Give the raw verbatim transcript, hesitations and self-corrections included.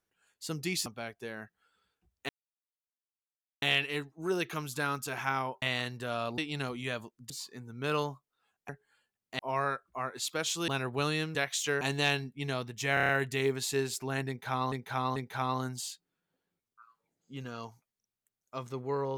some decent back there. And it really comes down to how, and uh, you know, you have in the middle, are are especially Leonard Williams, Dexter, and then you know the Jared Davises, Landon Collins, Colin Collins, you know, of the world.